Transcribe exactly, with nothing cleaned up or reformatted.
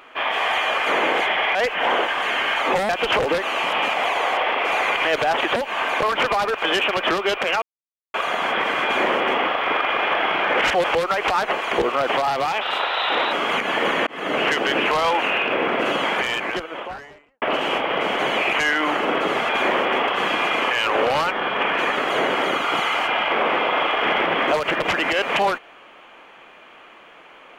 Right. Hold. That's holding. And basket. Hold. Forward survivor. Position looks real good. Pay out. Forward, forward right five. Forward right five. Ice. Two big swells. And give it a slide. Two. And one. That one took a pretty good. Forward.